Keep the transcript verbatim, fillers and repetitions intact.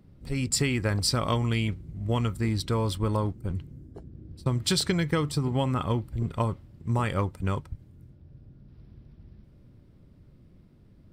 P T then, so only one of these doors will open. So I'm just going to go to the one that open or might open up.